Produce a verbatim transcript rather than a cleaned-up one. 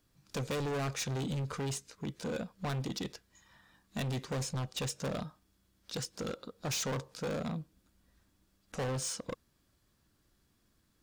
the value actually increased with uh, one digit, and it was not just a just a, a short uh, pulse.